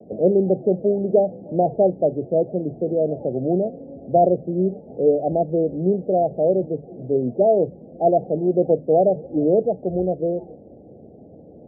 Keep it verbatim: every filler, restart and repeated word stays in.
En la inversión pública más alta que se ha hecho en la historia de nuestra comuna, va a recibir eh, a más de mil trabajadores de, dedicados a la salud de Puerto Varas y de otras comunas de